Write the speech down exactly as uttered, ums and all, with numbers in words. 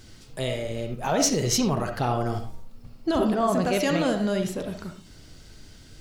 Eh, a veces decimos rascado, ¿no? No, la no, presentación no, no dice rascado.